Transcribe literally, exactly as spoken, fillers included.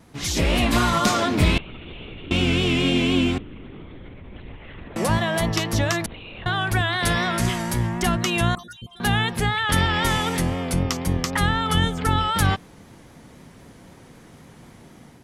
Shame on me. Wanna let you jerk around, dog the other town. I was wrong.